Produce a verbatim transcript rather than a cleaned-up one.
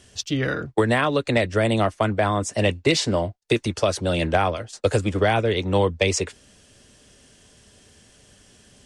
next year. We're now looking at draining our fund balance an additional fifty plus million dollars because we'd rather ignore basic